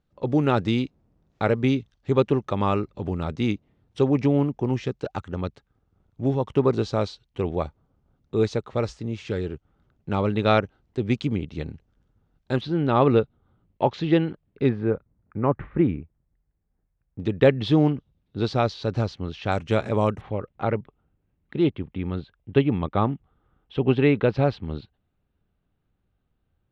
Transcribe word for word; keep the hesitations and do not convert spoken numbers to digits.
ابو نادی عربی ہبة الکمال ابو نادی ژوٚوُہ جون کُنوُہ شیٚتھ تہٕ اکنمتھ، وُہ اکتوبر زٕ ساس ترٛوُہ ٲسۍ اکھ فلسطینی شٲعر، ناول نگار تہٕ وِکیمیڈیَن۔ أمۍ سٕنٛز ناولہٕ oxygen is not free, the dead زون زٕ ساس سدہَ ہَس منٛز Sharjah award for Arab creativity منٛز دوٚیِم مقام، سۄ گُزریے غزہَس منٛز